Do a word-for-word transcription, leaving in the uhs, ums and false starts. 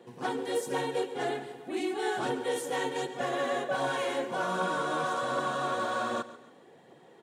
Understand it better, we will understand it better by and by.